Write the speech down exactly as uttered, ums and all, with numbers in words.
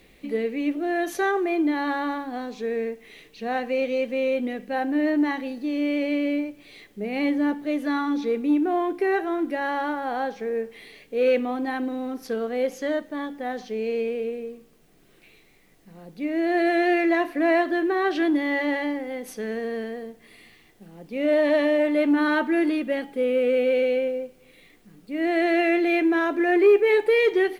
De vivre sans ménage, j'avais rêvé ne pas me marier, mais à présent j'ai mis mon cœur en gage, et mon amour saurait se partager. Adieu la fleur de ma jeunesse, adieu l'aimable liberté, adieu l'aimable liberté de